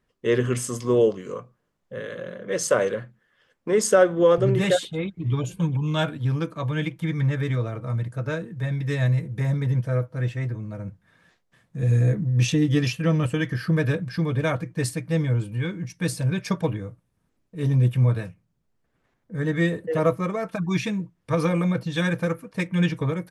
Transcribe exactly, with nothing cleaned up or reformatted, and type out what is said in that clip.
Veri hırsızlığı oluyor. Ee, vesaire. Neyse abi bu adamın Bir de hikayesi. şey dostum, bunlar yıllık abonelik gibi mi ne veriyorlardı Amerika'da? Ben bir de yani beğenmediğim tarafları şeydi bunların. Ee, bir şeyi geliştiriyor, ondan sonra diyor ki şu, mode, şu modeli artık desteklemiyoruz diyor. üç beş senede çöp oluyor elindeki model. Öyle bir tarafları var da bu işin pazarlama ticari tarafı teknolojik olarak